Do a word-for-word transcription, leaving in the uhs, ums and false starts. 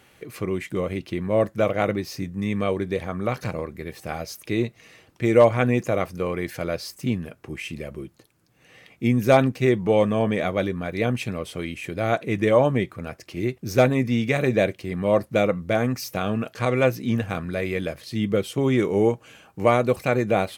فروشگاه کیمارت در غرب سیدنی مورد حمله قرار گرفته است که پیراهن طرفدار فلسطین پوشیده بود. این زن که با نام اول مریم شناسایی شده ادعا می کند که زن دیگر در کیمارت در بانکستاون قبل از این حمله لفظی به سوی او و دختر ده